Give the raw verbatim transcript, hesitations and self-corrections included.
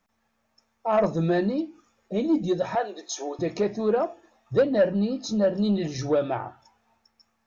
Aṛeḍmani, ayen i d-yeḍḥan d ttbut akka tura, d anerni i ttnernin leǧwamaɛ.